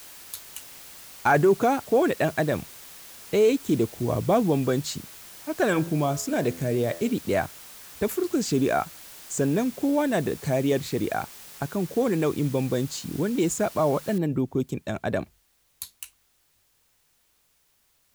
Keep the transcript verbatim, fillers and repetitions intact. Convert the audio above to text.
A doka kowane ɗan adam ɗaya yake da kowa babu bambanci, hakanan kuma suna da kariya iri ɗaya ta fuskar shari'a, sannan kowa na da kariyar shari'a akan kowane nau'in bambanci wanda ya saɓa wa waɗannan dokokin ɗan adam.